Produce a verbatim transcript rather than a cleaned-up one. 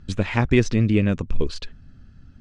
was the happiest Indian at the post.